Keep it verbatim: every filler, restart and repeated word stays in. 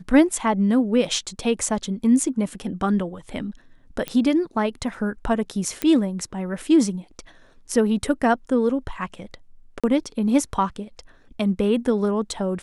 The prince had no wish to take such an insignificant bundle with him, but he didn't like to hurt Pataki's feelings by refusing it, so he took up the little packet, put it in his pocket, and bade the little toad